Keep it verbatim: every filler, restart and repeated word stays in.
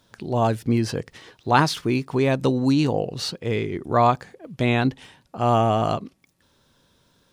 live music. Last week, we had the Wheels, a rock band. Uh,